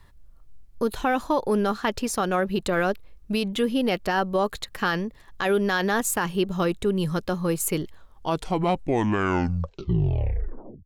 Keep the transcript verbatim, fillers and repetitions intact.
ওঠৰ শ ঊন্নষাঠি চনৰ ভিতৰত বিদ্ৰোহী নেতা বখ্ত খান আৰু নানা চাহিব হয়তো নিহত হৈছিল অথবা পলায়ন